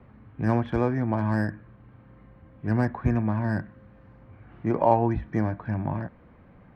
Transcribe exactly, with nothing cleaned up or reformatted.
You know how much I love you in my heart. You're my queen of my heart. You'll always be my queen of my heart.